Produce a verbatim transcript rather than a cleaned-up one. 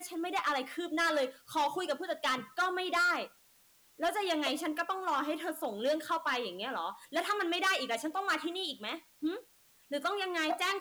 ฉันไม่ได้อะไรคืบหน้าเลยขอคุยกับผู้จัดการก็ไม่ได้แล้วจะยังไงฉันก็ต้องรอให้เธอส่งเรื่องเข้าไปอย่างเงี้ยเหรอแล้วถ้ามันไม่ได้อีกอะฉันต้องมาที่นี่อีกไหมหรือต้องยังไงแจ้ง